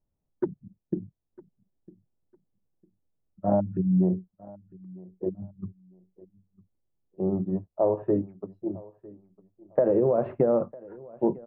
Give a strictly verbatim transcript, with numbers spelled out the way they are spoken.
Ah, entendi. Entendi. Ah, ou seja, tipo assim, cara, eu acho que a, o-